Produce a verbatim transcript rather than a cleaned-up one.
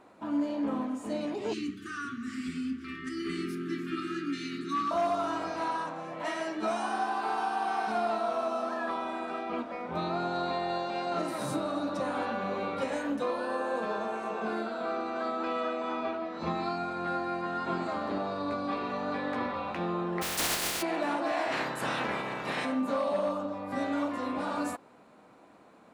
Only någonsin hitta mig. Lyfter för mig och alla en gång. Det funkar nog ändå. Hela lättar ändå.